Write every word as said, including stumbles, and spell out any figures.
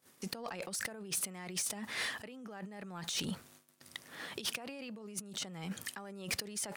ocitol aj Oscarový scenárista Ring Lardner mladší. Ich kariéry boli zničené, ale niektorí sa